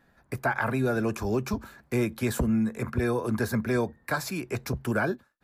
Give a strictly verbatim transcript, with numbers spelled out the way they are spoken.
está arriba del ocho coma ocho, eh, que es un empleo, un desempleo casi estructural.